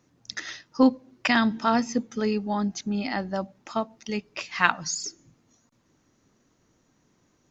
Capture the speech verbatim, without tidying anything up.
Who can possibly want me at the public house?